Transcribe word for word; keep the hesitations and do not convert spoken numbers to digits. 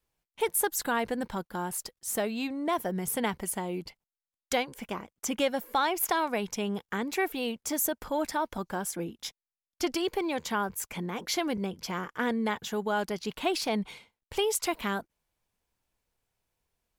Hit subscribe on the podcast so you never miss an episode. Don't forget to give a five-star rating and review to support our podcast reach. To deepen your child's connection with nature and natural world education, please check out